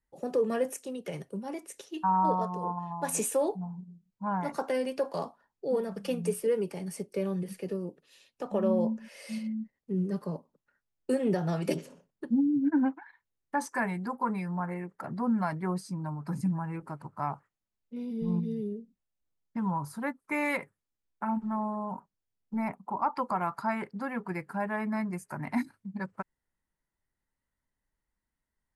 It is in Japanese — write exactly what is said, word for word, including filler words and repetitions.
本当生まれつきみたいな、生まれつきと、あと、まあ、思ああ、想うん、はい。の偏りとかうをなんか検知ん、するみたいな設定なんですけど、だから、うん、うん、うん、なんか、運だな、みたいな。うん。確かにどこに生まれるか、どんな両親のもとに生まれるかとか、うんううん。んでも、それって、あの、ね、こう、後から変え、努力で変えられないんですかね。やっぱ